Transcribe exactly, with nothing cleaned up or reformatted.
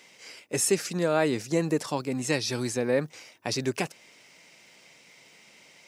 Et ses funérailles viennent d'être organisées à Jérusalem, âgé de quatre